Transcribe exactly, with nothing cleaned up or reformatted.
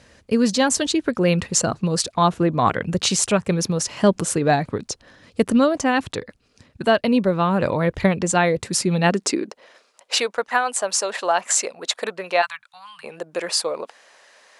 It was just when she proclaimed herself most awfully modern that she struck him as most helplessly backwards. Yet the moment after, without any bravado or apparent desire to assume an attitude, she would propound some social axiom which could have been gathered only in the bitter soil of